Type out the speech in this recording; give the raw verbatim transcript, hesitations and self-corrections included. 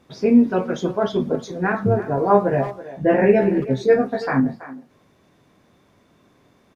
per cent del pressupost subvencionable de l'obra de rehabilitació de façanes.